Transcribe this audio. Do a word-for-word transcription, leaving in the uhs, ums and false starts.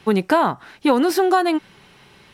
보니까 이 어느 순간에